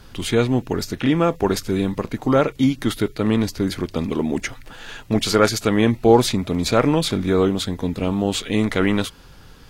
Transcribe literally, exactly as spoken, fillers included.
entusiasmo por este clima, por este día en particular, y que usted también esté disfrutándolo mucho. Muchas gracias también por sintonizarnos. El día de hoy nos encontramos en cabinas